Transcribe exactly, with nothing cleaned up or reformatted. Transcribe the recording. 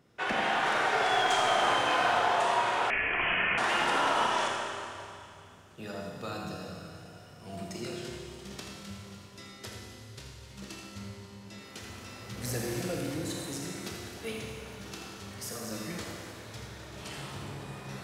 Il y aura pas d'embouteillage. Vous avez vu ma vidéo sur Facebook? Oui. Ça vous a plu?